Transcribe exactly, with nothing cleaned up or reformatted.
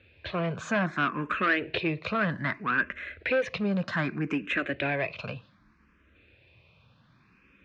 Client server or client queue client network, peers communicate with each other directly.